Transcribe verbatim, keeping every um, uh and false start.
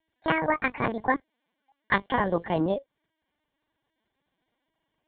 cyangwa akandikwa atandukanye